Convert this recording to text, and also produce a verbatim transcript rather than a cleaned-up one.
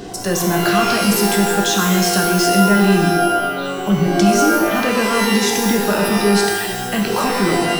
des Mercator Institute for China Studies in Berlin. Und mit diesem hat er gerade die Studie veröffentlicht, Entkopplung